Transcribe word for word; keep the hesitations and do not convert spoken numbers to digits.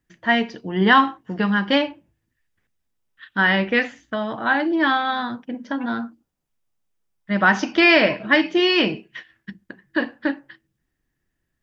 스타일 올려? 구경하게? 알겠어. 아니야. 괜찮아. 그래, 맛있게! 화이팅!